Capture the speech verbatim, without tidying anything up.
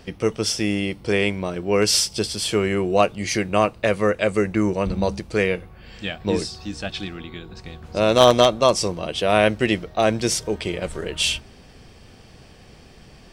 I'm purposely playing my worst just to show you what you should not ever ever do on the multiplayer. Yeah, mode. He's, he's actually really good at this game. So. Uh, no, not not so much. I'm pretty. I'm just okay average.